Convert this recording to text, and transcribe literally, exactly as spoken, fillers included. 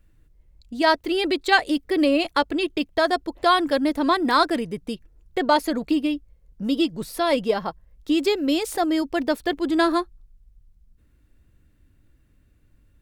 यात्रियें बिच्चा इक ने अपनी टिकटा दा भुगतान करने थमां नांह् करी दित्ती ते बस्स रुकी गेई। मिगी गुस्सा आई गेआ हा की जे में समें उप्पर दफतर पुज्जना हा।